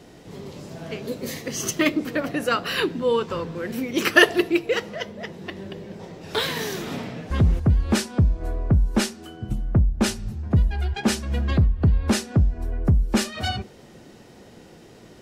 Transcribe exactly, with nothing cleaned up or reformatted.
इस टाइम पे फिजा बहुत ऑकवर्ड फील कर रही है।